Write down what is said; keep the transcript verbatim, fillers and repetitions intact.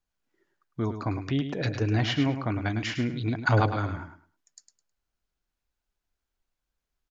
will compete at the National Convention in Alabama.